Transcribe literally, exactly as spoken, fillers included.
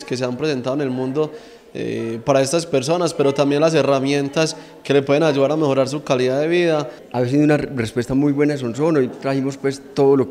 que se han presentado en el mundo eh, para estas personas, pero también las herramientas que le pueden ayudar a mejorar su calidad de vida. Ha sido una respuesta muy buena de Sonsono y trajimos pues todo lo